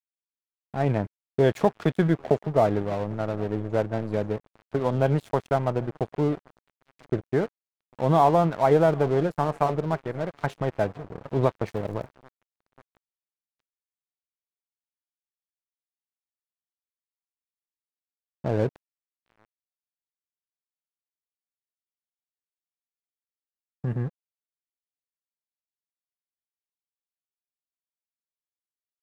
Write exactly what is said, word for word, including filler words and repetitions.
Aynen. Böyle çok kötü bir koku galiba onlara, böyle biberden ziyade. Onların hiç hoşlanmadığı bir koku çıkartıyor. Onu alan ayılar da böyle sana saldırmak yerine kaçmayı tercih ediyorlar. Uzaklaşıyorlar bayağı. Evet. Hı hı.